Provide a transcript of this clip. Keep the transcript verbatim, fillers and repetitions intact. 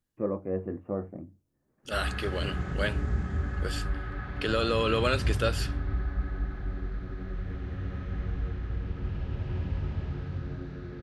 todo lo que es el surfing. Ah, qué bueno, bueno, pues que lo, lo, lo bueno es que estás.